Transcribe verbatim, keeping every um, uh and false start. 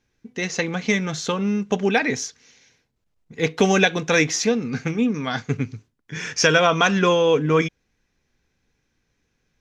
esas imágenes no son populares. Es como la contradicción misma. Se alaba más lo, lo